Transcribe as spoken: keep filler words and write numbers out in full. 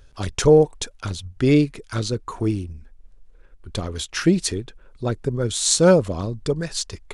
I talked as big as a queen, but I was treated like the most servile domestic.